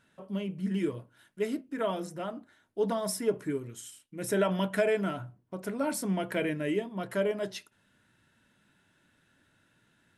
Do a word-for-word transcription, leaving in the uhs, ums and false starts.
yapmayı biliyor. Ve hep bir ağızdan o dansı yapıyoruz. Mesela Macarena. Hatırlarsın Macarena'yı. Macarena